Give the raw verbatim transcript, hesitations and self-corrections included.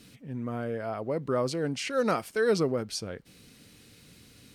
in my uh, web browser, and sure enough, there is a website.